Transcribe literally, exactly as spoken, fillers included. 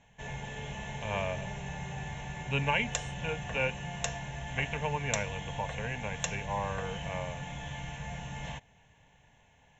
Uh, the knights that, that make their home on the island, the Fossarian Knights, they are uh,